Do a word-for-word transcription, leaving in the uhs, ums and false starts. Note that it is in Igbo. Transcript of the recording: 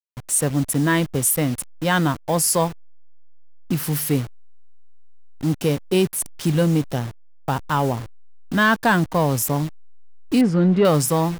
seventy-nine percent yana ọsọ ifufe nke eight kilometers per hour. N'aka nke ọzọ, izu ndị ọzọ